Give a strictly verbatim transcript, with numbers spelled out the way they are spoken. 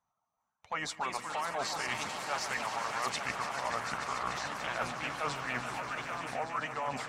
place where the final stage of testing of our loudspeaker product occurs. And because we've already gone through